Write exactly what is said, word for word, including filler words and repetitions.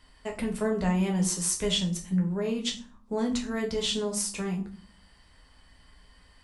That confirmed Diana's suspicions, and rage lent her additional strength.